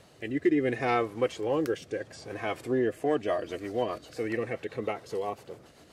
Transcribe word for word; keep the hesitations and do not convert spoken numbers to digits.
And you could even have much longer sticks and have three or four jars if you want, so you don't have to come back so often.